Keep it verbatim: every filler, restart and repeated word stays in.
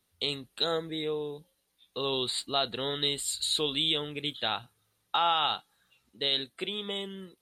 En cambio, los ladrones solían gritar: "¡Ah, del crimen!